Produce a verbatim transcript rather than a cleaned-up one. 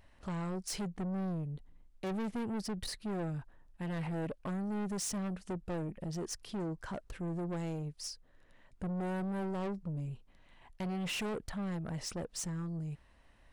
Clouds hid the moon. Everything was obscure, and I heard only the sound of the boat as its keel cut through the waves. The murmur lulled me, and in a short time I slept soundly.